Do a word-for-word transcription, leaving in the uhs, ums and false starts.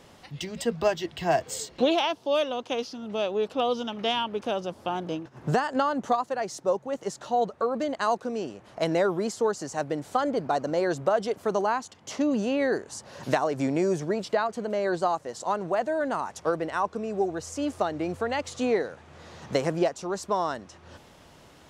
due to budget cuts. We have four locations, but we're closing them down because of funding. That nonprofit I spoke with is called Urban Alchemy, and their resources have been funded by the mayor's budget for the last two years. Valley View News reached out to the mayor's office on whether or not Urban Alchemy will receive funding for next year. They have yet to respond.